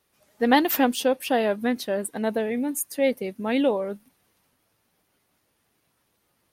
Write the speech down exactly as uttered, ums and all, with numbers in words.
The man from Shropshire ventures another remonstrative "My lord!"